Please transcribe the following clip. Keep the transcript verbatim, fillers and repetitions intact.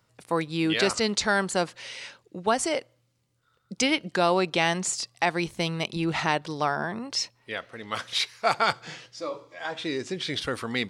for you, yeah. just in terms of, was it, did it go against everything that you had learned? Yeah, pretty much. So actually, it's an interesting story for me.